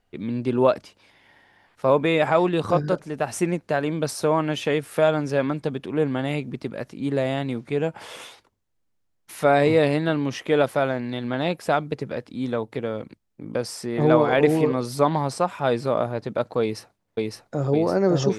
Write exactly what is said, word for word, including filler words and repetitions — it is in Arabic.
من دلوقتي. فهو بيحاول يخطط لتحسين التعليم، بس هو انا شايف فعلا زي ما انت بتقول المناهج بتبقى تقيلة يعني وكده. فهي هنا المشكلة فعلا ان المناهج ساعات بتبقى تقيلة وكده، بس لو هو عارف هو ينظمها صح هيز- هتبقى كويسة كويسة هو كويسة. انا بشوف